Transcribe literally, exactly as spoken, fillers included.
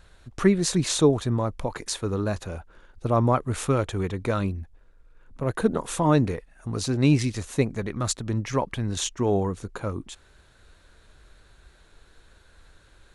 Previously sought in my pockets for the letter, that I might refer to it again, but I could not find it, and was uneasy to think that it must have been dropped in the straw of the coat.